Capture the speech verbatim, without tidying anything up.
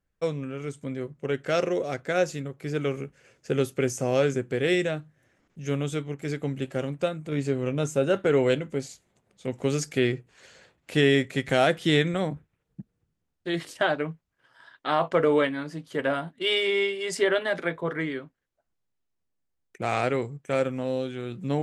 No no le respondió por el carro acá, sino que se los, se los prestaba desde Pereira. Yo no sé por qué se complicaron tanto y se fueron hasta allá, pero bueno, pues son cosas que, que, que cada quien, ¿no? Sí, claro. Ah, pero bueno, siquiera. Y hicieron el recorrido. Claro, claro, no, yo no